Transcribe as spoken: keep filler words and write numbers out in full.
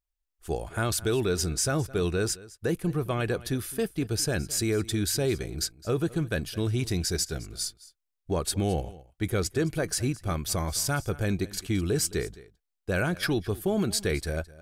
For house builders and self-builders, they can provide up to fifty percent C O two savings over conventional heating systems. What's more, because Dimplex heat pumps are S A P Appendix Q listed, their actual performance data